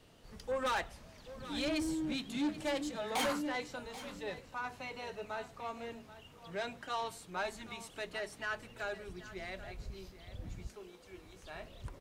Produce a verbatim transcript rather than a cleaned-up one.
Alright, yes, we do catch a lot of snakes on this reserve. Pyfada, the most common, rinkels, Mozambique spitter, snouted cobra, which we have actually, which we still need to release, eh?